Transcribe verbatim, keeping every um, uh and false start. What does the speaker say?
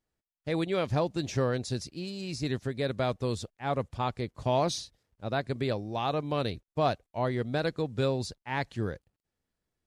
Hey, when you have health insurance, it's easy to forget about those out-of-pocket costs. Now, that can be a lot of money, but are your medical bills accurate?